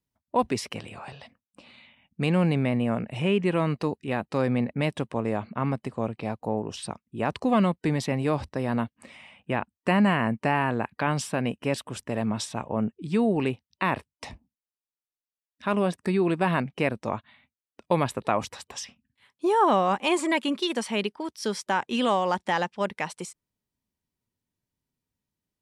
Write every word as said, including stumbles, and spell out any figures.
opiskelijoille. Minun nimeni on Heidi Rontu ja toimin Metropolia ammattikorkeakoulussa jatkuvan oppimisen johtajana. Ja tänään täällä kanssani keskustelemassa on Juuli Ärttö. Haluaisitko Juuli vähän kertoa omasta taustastasi? Joo, ensinnäkin kiitos Heidi kutsusta. Ilo olla täällä podcastissa.